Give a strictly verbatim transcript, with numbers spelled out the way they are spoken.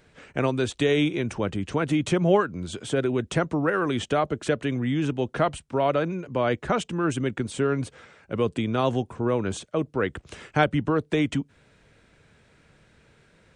And on this day in twenty twenty, Tim Hortons said it would temporarily stop accepting reusable cups brought in by customers amid concerns about the novel coronavirus outbreak. Happy birthday to